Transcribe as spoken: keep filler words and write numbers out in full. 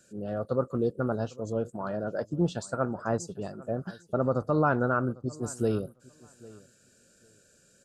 يعني يعتبر كليتنا ملهاش وظائف معينة، أكيد مش هشتغل محاسب يعني، فاهم؟ فأنا بتطلع إن أنا أعمل بيزنس ليا.